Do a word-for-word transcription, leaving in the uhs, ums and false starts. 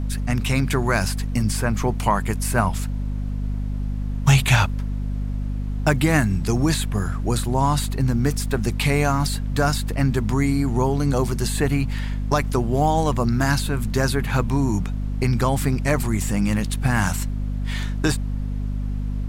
and came to rest in Central Park itself. "Wake up." Again, the whisper was lost in the midst of the chaos, dust, and debris rolling over the city like the wall of a massive desert haboob, engulfing everything in its path. The